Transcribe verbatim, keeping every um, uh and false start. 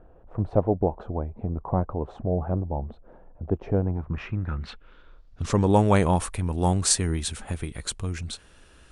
From several blocks away came the crackle of small hand bombs and the churning of machine guns, and from a long way off came a long series of heavy explosions.